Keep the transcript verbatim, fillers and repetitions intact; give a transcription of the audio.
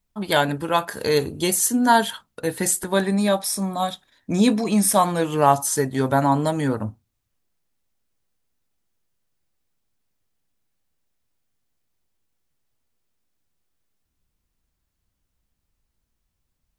Yani bırak e, geçsinler, e, festivalini yapsınlar. Niye bu insanları rahatsız ediyor, ben anlamıyorum.